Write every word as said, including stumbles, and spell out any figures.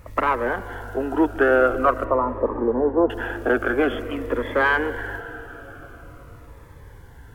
Prada, un grup de nord-catalans barcelonesos, eh, cregués interessant